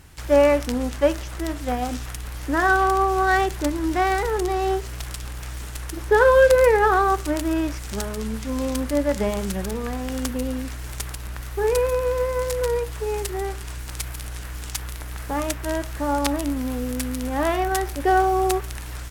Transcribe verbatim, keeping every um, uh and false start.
There's no fix to that. Snow White and Downy. The soldier off with his clothes and into the den of the ladies. When I hear the piper calling me, I must go.